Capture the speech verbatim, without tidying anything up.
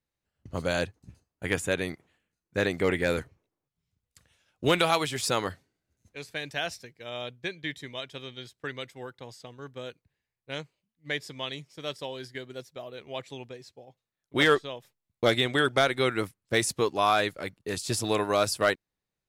My bad. I guess that didn't that didn't go together. Wendell, how was your summer? It was fantastic. Uh, didn't do too much other than just pretty much worked all summer, but you know, made some money, so that's always good. But that's about it. Watch a little baseball. We are well again. We're about to go to Facebook Live. I, it's just a little rust right